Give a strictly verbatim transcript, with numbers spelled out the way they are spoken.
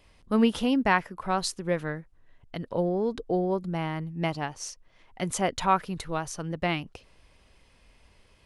When we came back across the river, an old, old man met us and sat talking to us on the bank.